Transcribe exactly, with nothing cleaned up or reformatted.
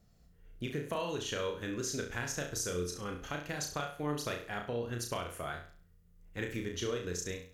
You can follow the show and listen to past episodes on podcast platforms like Apple and Spotify. And if you've enjoyed listening,